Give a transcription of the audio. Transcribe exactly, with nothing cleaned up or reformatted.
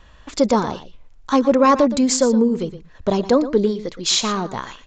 have to die. I would rather do so moving, but I don't believe that we shall die.